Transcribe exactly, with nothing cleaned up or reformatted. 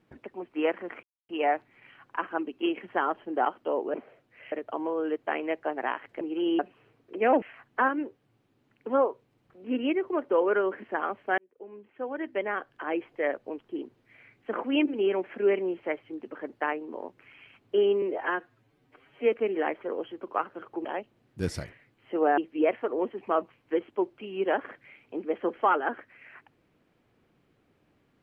wat ek moes deurgegee. Ek gaan 'n bietjie gesels vandag daaroor, dat almal hulle tuine kan regkry. Hierdie ja, ehm um, wel, die rede kom ek daaroor wil gesels want om sade binne huis te ontkiem. Dis 'n goeie manier om vroeër in die seisoen te begin tuin maak. En ek seker die luisteraars het ook agtergekom, hè. Dis hy. So uh, die weer van ons is maar wispelturig en wisselvallig.